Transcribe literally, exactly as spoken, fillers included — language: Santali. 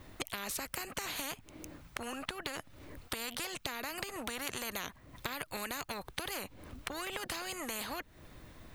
ᱟᱥᱟᱠᱟᱱ ᱛᱟᱦᱮᱸ ᱯᱩᱱ ᱴᱩᱰᱟᱹᱜ ᱯᱮᱜᱮᱞ ᱴᱟᱲᱟᱝ ᱨᱤᱧ ᱵᱮᱨᱮᱫ ᱞᱮᱱᱟ ᱟᱨ ᱚᱱᱟ ᱚᱠᱛᱚ ᱨᱮ ᱯᱳᱭᱞᱳ ᱫᱷᱟᱣᱤᱧ ᱱᱮᱦᱚᱨ